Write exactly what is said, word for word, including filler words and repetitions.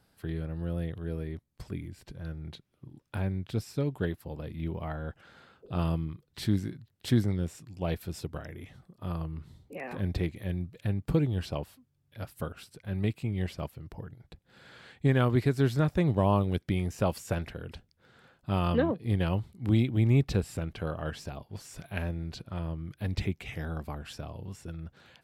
for you. And I'm really, really pleased. And I'm just so grateful that you are um, choosing choosing this life of sobriety. Um, yeah. And take and and putting yourself uh, first and making yourself important. You know, because there's nothing wrong with being self-centered. Um, no. You know, we, we need to center ourselves and um, and take care of ourselves and